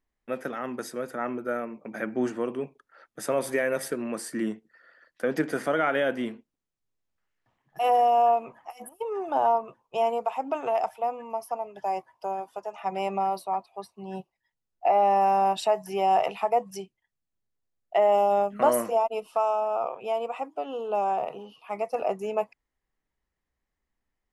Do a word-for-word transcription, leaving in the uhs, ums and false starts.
بنات العم، بس بنات العم ده ما بحبوش برضو. بس انا قصدي يعني نفس الممثلين. طب انت بتتفرج عليه قديم؟ آم، قديم. آم، يعني بحب الأفلام مثلا بتاعت فاتن حمامة، سعاد حسني، آه، شادية، الحاجات دي. آه، بس اه. يعني ف يعني بحب ال- الحاجات القديمة.